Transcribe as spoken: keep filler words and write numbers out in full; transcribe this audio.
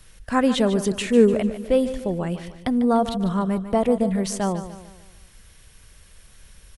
Khadija was a true and faithful wife and loved Muhammad better than herself.